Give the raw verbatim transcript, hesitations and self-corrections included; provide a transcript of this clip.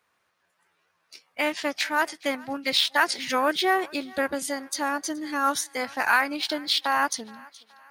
Er vertrat den Bundesstaat Georgia im Repräsentantenhaus der Vereinigten Staaten.